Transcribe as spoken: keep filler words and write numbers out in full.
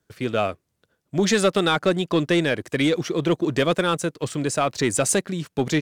Fielda. Může za to nákladní kontejner, který je už od roku devatenáct set osmdesát tři zaseklý v pobřeží